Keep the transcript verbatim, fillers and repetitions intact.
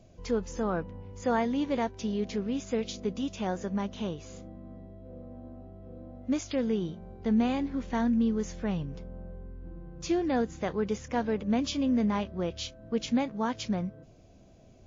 to absorb, so I leave it up to you to research the details of my case. Mister Lee, the man who found me was framed. Two notes that were discovered mentioning the Night Witch, which meant watchman,